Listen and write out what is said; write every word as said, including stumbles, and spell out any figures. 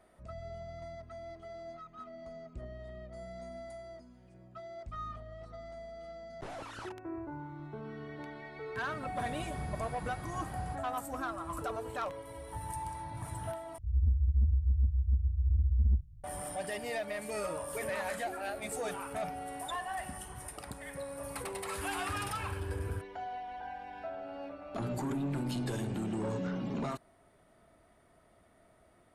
Ang lepas ni apa-apa berlaku, hang aku hang aku tak mau tahu. Macam ni lah member, kau nak ajak uh, main phone. Ha. Aku rindu kita yang dulu.